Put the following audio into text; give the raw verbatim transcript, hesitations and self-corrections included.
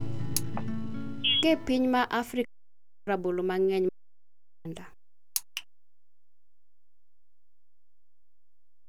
Ke piny ma Afrika rabolo mang'eny